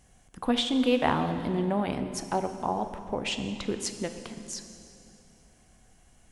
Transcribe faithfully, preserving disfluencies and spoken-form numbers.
The question gave Alan an annoyance out of all proportion to its significance.